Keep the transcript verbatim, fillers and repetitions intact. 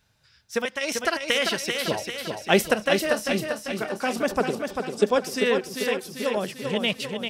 Você vai ter a estratégia sexual. A estratégia é assim, o caso mais padrão. Você pode ser biológico, genético.